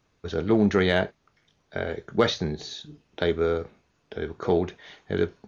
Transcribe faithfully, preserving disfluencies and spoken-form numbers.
was a laundry at uh, Weston's, they were they were called. They had a